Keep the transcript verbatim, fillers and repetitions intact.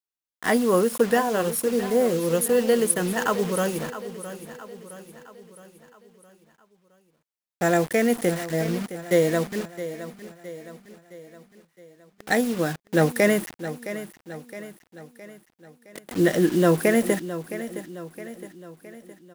ايوه، ويدخل بيها على رسول الله، ورسول الله اللي سماه ابو هريره. فلو كانت ال- لو كانت ايوه لو كانت لو كانت لو كانت لو كانت لو كانت لو كانت لو كانت لو كانت لو كانت